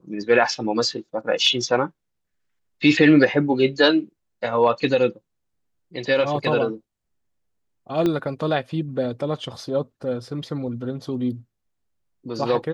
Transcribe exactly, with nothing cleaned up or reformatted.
بالنسبه لي احسن ممثل في اخر عشرين سنه. في فيلم بحبه جدا، هو كده رضا. انت ايه رايك في اه كده طبعا. رضا؟ اه اللي كان طالع فيه بثلاث شخصيات، آه، سمسم والبرنس وبيبو. صح بالظبط.